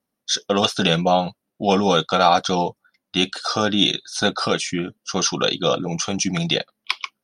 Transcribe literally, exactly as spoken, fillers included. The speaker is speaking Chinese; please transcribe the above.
是俄罗斯联邦沃洛格达州迪科利斯克区所属的一个农村居民点。